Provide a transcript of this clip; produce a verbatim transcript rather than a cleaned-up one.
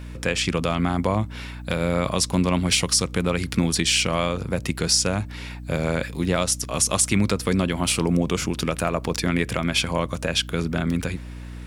teljes irodalmába. Azt gondolom, hogy sokszor például a hipnózissal vetik össze. Ugye azt, azt, azt kimutatva, hogy nagyon hasonló módosult tudatállapot jön létre a mesehallgatás közben, mint a